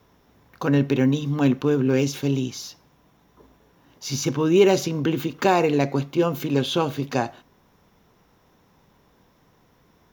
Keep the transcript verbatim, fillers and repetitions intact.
Con el peronismo el pueblo es feliz. Si se pudiera simplificar en la cuestión filosófica